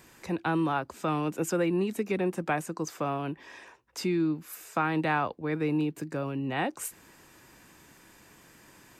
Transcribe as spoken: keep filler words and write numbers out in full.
can unlock phones. And so they need to get into Bicycle's phone to find out where they need to go next.